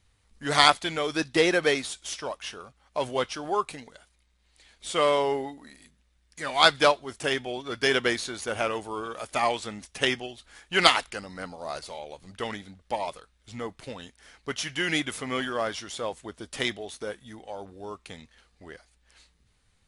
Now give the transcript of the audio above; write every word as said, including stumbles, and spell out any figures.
You have to know the database structure of what you're working with. So, you know, I've dealt with table uh, databases that had over a thousand tables. You're not going to memorize all of them. Don't even bother. There's no point. But you do need to familiarize yourself with the tables that you are working with.